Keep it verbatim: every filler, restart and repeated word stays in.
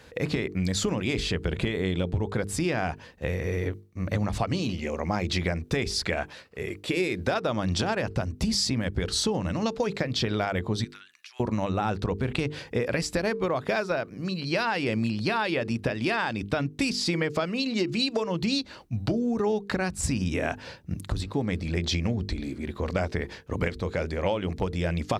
è che nessuno riesce, perché la burocrazia è, è una famiglia ormai gigantesca eh, che dà da mangiare a tantissime persone. Non la puoi cancellare così dal giorno all'altro, perché eh, resterebbero a casa migliaia e migliaia di italiani. Tantissime famiglie vivono di burocrazia, così come di leggi inutili. Vi ricordate Roberto Calderoli un po' di anni fa